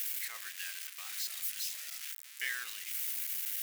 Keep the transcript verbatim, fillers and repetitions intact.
covered that at the box office. Oh, yeah. Barely.